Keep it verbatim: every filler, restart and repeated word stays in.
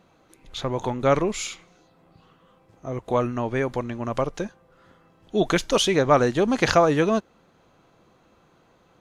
Salvo con Garrus, al cual no veo por ninguna parte. Uh, que esto sigue, vale. Yo me quejaba, yo me...